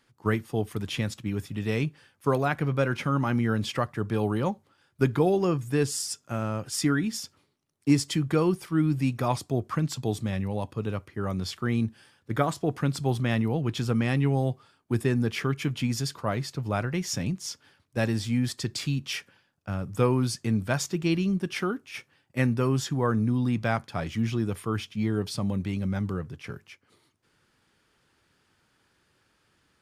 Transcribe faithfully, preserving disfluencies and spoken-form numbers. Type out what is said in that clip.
Grateful for the chance to be with you today. For a lack of a better term, I'm your instructor, Bill Reel. The goal of this uh, series is to go through the Gospel Principles Manual. I'll put it up here on the screen. The Gospel Principles Manual, which is a manual within the Church of Jesus Christ of Latter-day Saints that is used to teach uh, those investigating the church and those who are newly baptized, usually the first year of someone being a member of the church.